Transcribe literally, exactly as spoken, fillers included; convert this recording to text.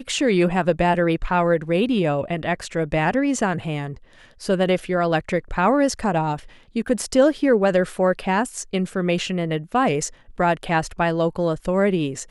Make sure you have a battery-powered radio and extra batteries on hand so that if your electric power is cut off, you could still hear weather forecasts, information, and advice broadcast by local authorities.